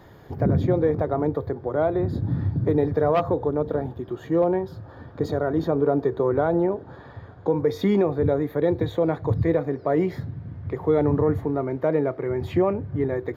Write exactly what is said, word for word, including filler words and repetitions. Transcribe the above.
instalación de destacamentos temporales, en el trabajo con otras instituciones que se realizan durante todo el año, con vecinos de las diferentes zonas costeras del país que juegan un rol fundamental en la prevención y en la detección